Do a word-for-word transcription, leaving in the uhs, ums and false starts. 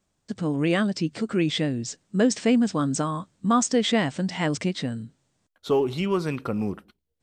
Multiple reality cookery shows. Most famous ones are MasterChef and Hell's Kitchen. So he was in Kannur.